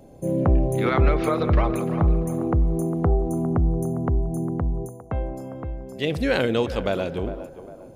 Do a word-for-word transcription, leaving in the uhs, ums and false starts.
You have no further problem. Bienvenue à un autre balado,